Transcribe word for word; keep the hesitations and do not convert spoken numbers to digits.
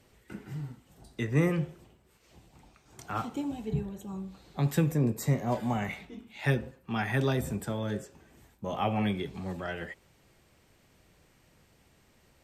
And then I, I think my video was long. I'm tempting to tint out my head, my headlights and taillights, but I want to get more brighter.